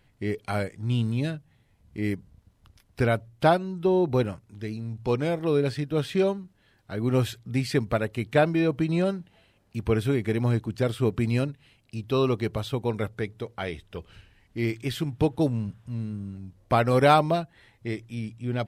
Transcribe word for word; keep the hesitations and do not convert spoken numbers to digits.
eh, a, niña, eh, tratando, bueno, de imponerlo de la situación. Algunos dicen para que cambie de opinión, y por eso que queremos escuchar su opinión y todo lo que pasó con respecto a esto. Eh, es un poco un, un panorama eh, y, y una